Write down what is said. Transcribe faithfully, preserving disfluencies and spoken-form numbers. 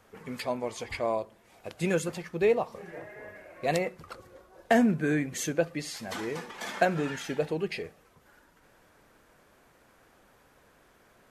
imkan var zəkat. Din özdə tək bu deyil axı. Yəni, ən böyük müsibət biz nədir? Ən böyük müsibət odur ki,